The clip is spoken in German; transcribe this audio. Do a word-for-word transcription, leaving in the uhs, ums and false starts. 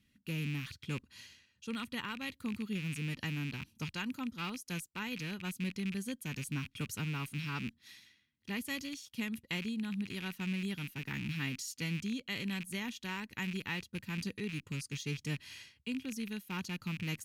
Gay-Nachtclub. Schon auf der Arbeit konkurrieren sie miteinander. Doch dann kommt raus, dass beide was mit dem Besitzer des Nachtclubs am Laufen haben. Gleichzeitig kämpft Eddie noch mit ihrer familiären Vergangenheit, denn die erinnert sehr stark an die altbekannte Ödipus-Geschichte, inklusive Vaterkomplex